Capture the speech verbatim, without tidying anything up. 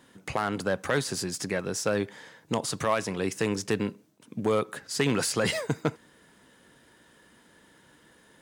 planned their processes together. So not surprisingly, things didn't work seamlessly.